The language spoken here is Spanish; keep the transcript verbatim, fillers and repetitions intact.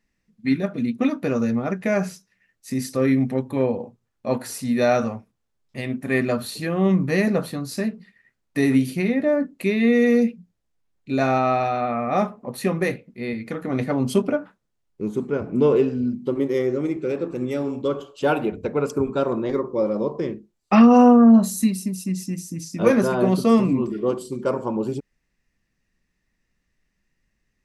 Vi la película, pero de marcas sí estoy un poco oxidado. Entre la opción B y la opción C, te dijera que la ah, opción B, eh, creo que manejaba un Supra. El Supra. No, el Domi- eh, Dominic Toretto tenía un Dodge Charger. ¿Te acuerdas que era un carro negro cuadradote? Ah, sí, sí, sí, sí, sí, sí. Bueno, es que Ajá, como estos son son, los de Dodge, es un carro famosísimo.